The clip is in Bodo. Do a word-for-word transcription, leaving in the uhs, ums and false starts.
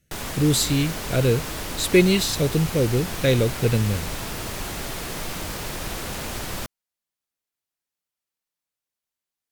रूसी आरो स्पेनिश सावथुनफ्रावबो डायलग होदोंमोन।